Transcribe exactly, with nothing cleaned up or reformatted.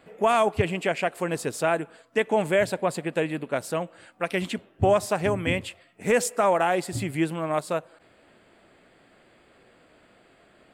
qual que a gente achar que for necessário, ter conversa com a Secretaria de Educação, para que a gente possa realmente restaurar esse civismo na nossa